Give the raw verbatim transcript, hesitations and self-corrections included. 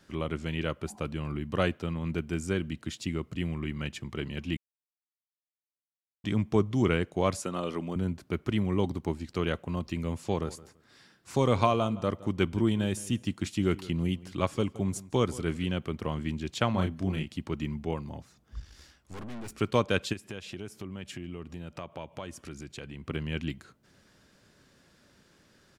la revenirea pe stadionul lui Brighton, unde De Zerbi câștigă primul lui meci în Premier League. În pădure, cu Arsenal rămânând pe primul loc după victoria cu Nottingham Forest. Fără Haaland, dar cu De Bruyne, City câștigă chinuit, la fel cum Spurs revine pentru a învinge cea mai bună echipă din Bournemouth. Vorbim despre toate acestea și restul meciurilor din etapa a paisprezecea din Premier League.